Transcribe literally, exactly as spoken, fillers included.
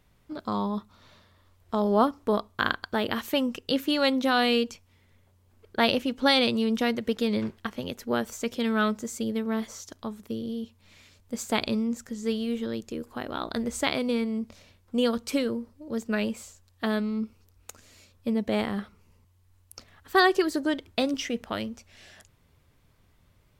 or or what, but I, like I think if you enjoyed, like if you played it and you enjoyed the beginning, I think it's worth sticking around to see the rest of the the settings, because they usually do quite well. And the setting in Nioh two was nice um in the beta. I felt like it was a good entry point.